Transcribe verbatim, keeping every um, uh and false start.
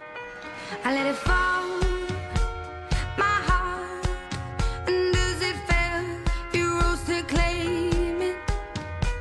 I let it fall, my heart, and does it fail? You rose to clay.